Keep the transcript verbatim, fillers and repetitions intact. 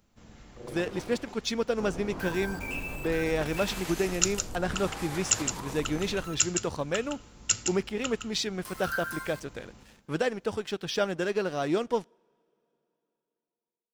ולפני שאתם קודשים אותנו מאזינים יקרים בערימה של ניגודי עניינים, אנחנו אקטיביסטים, וזה הגיוני שאנחנו יושבים בתוך עמנו ומכירים את מי שמפתח את האפליקציות האלה. בוודאי מתוך רגשות השם נדלג על הרעיון פה